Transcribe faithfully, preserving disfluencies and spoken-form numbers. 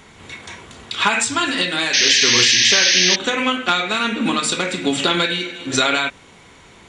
حتما عنایت داشته باشید. شاید این نکته رو من قبلا هم به مناسبتی گفتم ولی ضرر